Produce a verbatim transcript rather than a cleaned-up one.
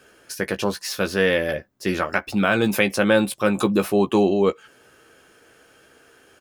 c'était quelque chose qui se faisait, tu sais, genre rapidement, là, une fin de semaine, tu prends une couple de photos.